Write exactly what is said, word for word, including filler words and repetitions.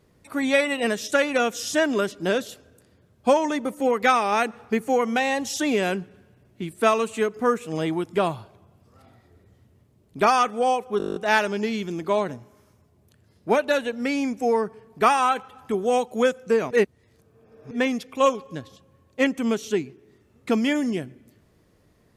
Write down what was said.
Created in a state of sinlessness, holy before God, before man sinned, he fellowshiped personally with God. God walked with Adam and Eve in the garden. What does it mean for God to walk with them? It means closeness, intimacy, communion.